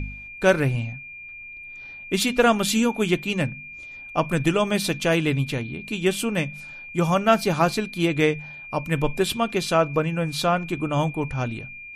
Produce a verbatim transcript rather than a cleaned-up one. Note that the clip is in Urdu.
کر رہے ہیں۔ اسی طرح مسیحیوں کو یقیناً اپنے دلوں میں سچائی لینی چاہیے کہ یسوع نے یوحنا سے حاصل کیے گئے اپنے بپتسمہ کے ساتھ بنی نوع انسان کے گناہوں کو اٹھا لیا۔